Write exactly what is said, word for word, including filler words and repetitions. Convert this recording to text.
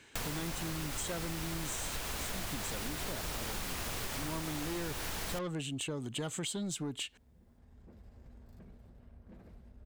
the nineteen seventies, nineteen seventies, yeah, Norman Lear television show, The Jeffersons, which